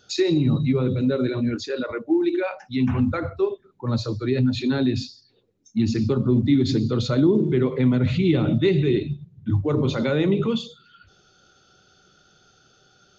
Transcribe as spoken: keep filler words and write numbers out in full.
diseño iba a depender de la Universidad de la República y en contacto con las autoridades nacionales y el sector productivo y el sector salud, pero emergía desde los cuerpos académicos